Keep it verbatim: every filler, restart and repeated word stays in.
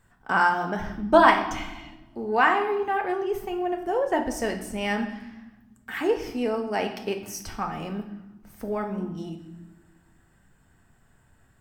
Um, but why are you not releasing one of those episodes, Sam? I feel like it's time for me